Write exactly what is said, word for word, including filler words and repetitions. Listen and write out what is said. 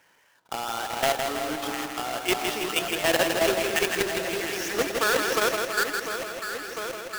Uh, uh, if you think you had a sleeper,